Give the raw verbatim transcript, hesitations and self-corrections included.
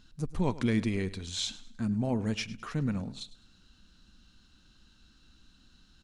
The poor gladiators and more wretched criminals